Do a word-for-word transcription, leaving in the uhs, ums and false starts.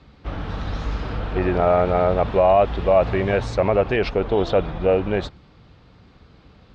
Vidi na, na, na platu dva, tri mjeseca, mada teško je to sad da ne